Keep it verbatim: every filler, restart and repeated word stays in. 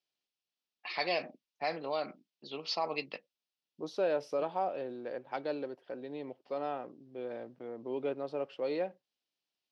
حاجة فاهم اللي هو ظروف صعبة جدا. بص، هي الصراحة ال- الحاجة اللي بتخليني مقتنع ب- ب- بوجهة نظرك شوية،